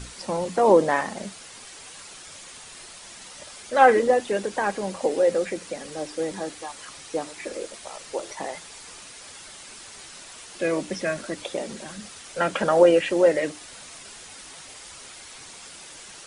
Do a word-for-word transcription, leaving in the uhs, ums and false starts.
从豆奶，那人家觉得大众口味都是甜的，所以他加糖浆之类的吧，我猜。对，我不喜欢喝甜的，那可能我也是味蕾